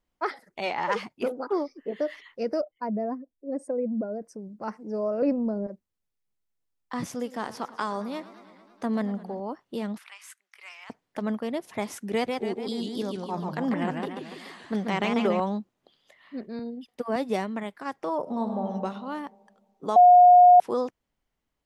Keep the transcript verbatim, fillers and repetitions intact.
Ya, Sumpah, itu. itu itu adalah ngeselin banget, sumpah, zolim banget. Asli Kak, soalnya temenku yang fresh grad, temenku ini fresh grad U I Ilkom kan berarti mentereng dong. Mm-mm. Itu aja mereka tuh ngomong bahwa lo full